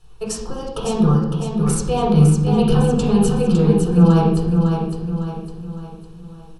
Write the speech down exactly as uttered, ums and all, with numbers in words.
Exquisite candle, candle, expanding, and becoming transfigured to the light, to the light, to the light.